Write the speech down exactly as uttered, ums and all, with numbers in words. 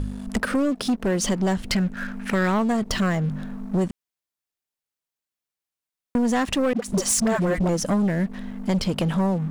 The cruel keepers had left him for all that time with. He was afterwards discovered by his owner and taken home.